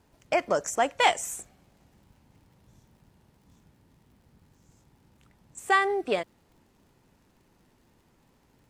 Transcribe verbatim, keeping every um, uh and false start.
it looks like this. 三点